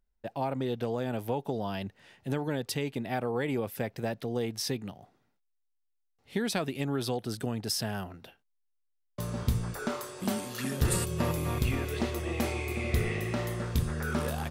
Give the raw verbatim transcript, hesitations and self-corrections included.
the automated delay on a vocal line, and then we're going to take and add a radio effect to that delayed signal. Here's how the end result is going to sound.